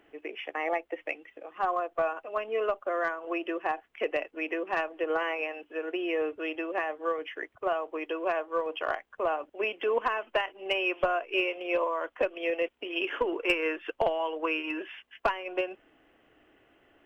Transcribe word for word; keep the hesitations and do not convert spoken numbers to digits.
I like to think so. However, when you look around, we do have Cadet, we do have the Lions, the Leos, we do have Rotary Club, we do have Rotaract Club. We do have that neighbor in your community who is always finding